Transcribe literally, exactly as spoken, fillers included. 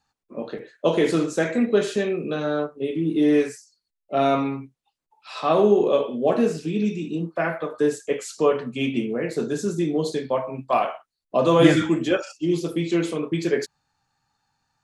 Okay. Okay. So the second question uh, maybe is um, how, uh, what is really the impact of this expert gating, right? So this is the most important part. Otherwise, yeah. you could just use the features from the feature expert.